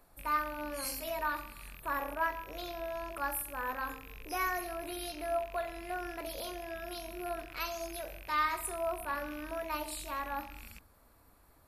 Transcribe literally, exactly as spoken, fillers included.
taghfirah farrat min qaswarah bal yuridu kullu imri'in minhum an yu'ta sufan munasyarah